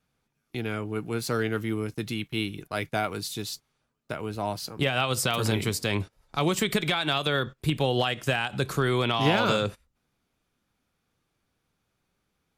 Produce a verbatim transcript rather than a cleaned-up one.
you know, was our interview with the D P. Like that was just, that was awesome. Yeah, that was, that was me. interesting. I wish we could have gotten other people like that, the crew and all yeah. the.